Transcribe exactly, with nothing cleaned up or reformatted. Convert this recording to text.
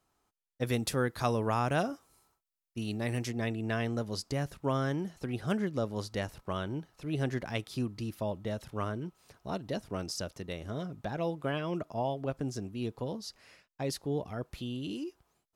Aventura Colorado, the nine hundred ninety-nine levels death run, three hundred levels death run, three hundred I Q default death run. A lot of death run stuff today, huh? Battleground, all weapons and vehicles. High school R P,